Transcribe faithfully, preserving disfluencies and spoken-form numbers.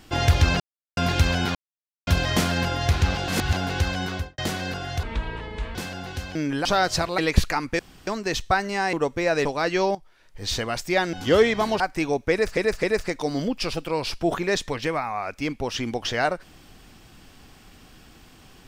Vamos a charlar el ex campeón de España europea de gallo, Sebastián, y hoy vamos a Látigo Pérez, Pérez, Pérez, que como muchos otros púgiles pues lleva tiempo sin boxear.